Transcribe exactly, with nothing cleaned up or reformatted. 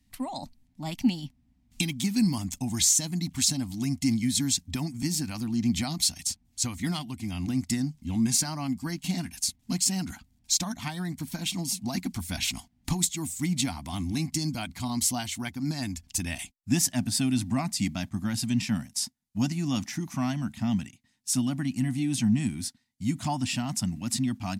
Troll, like me. In a given month, over seventy percent of LinkedIn users don't visit other leading job sites. So if you're not looking on LinkedIn, you'll miss out on great candidates like Sandra. Start hiring professionals like a professional. Post your free job on linkedin.com slash recommend today. This episode is brought to you by Progressive Insurance. Whether you love true crime or comedy, celebrity interviews or news, you call the shots on what's in your podcast